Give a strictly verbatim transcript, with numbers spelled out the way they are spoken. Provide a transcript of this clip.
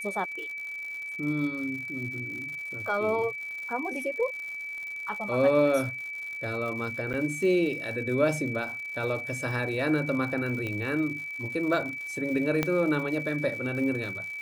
susu sapi. Hmm, hmm, okay. Kalau kamu di situ apa makanan? Oh, kalau makanan sih ada dua sih Mbak. Kalau keseharian atau makanan ringan, mungkin Mbak sering dengar itu namanya pempek. Pernah dengar nggak Mbak?